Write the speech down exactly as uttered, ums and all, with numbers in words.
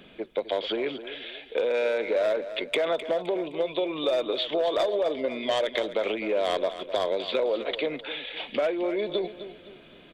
في التفاصيل. كانت منذ منذ الأسبوع الأول من المعركة البرية على قطاع غزة، ولكن ما يريده